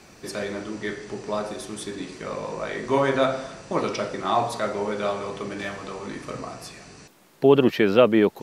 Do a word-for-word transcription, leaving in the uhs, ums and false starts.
i na druge populacije susjednih ovaj, goveda, možda čak i na alpska goveda, ali o tome nemamo dovoljno informacija. Područje Zabiok